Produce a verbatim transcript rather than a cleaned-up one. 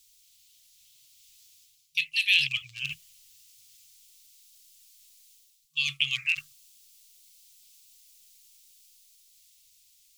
कितने प्याज काटना है और टमाटर